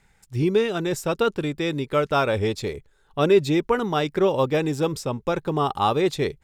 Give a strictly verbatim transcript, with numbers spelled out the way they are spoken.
ધીમે અને સતત રીતે નીકળતા રહે છે અને જે પણ માઇક્રો ઓર્ગેનિઝમ સંપર્કમાં આવે છે